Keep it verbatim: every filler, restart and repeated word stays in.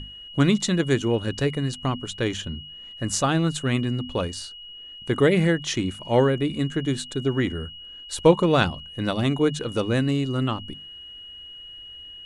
When each individual had taken his proper station, and silence reigned in the place, the gray-haired chief, already introduced to the reader, spoke aloud in the language of the Lenni Lenape.